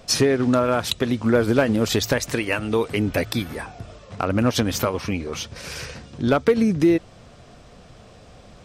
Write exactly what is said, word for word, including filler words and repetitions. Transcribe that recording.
ser una de las películas del año, se está estrellando en taquilla, al menos en Estados Unidos. La peli de